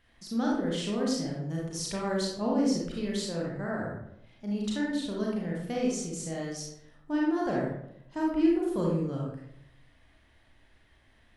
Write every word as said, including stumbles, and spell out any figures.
His mother assures him that the stars always appear so to her, and he turns to look in her face. He says, "Why, Mother, how beautiful you look."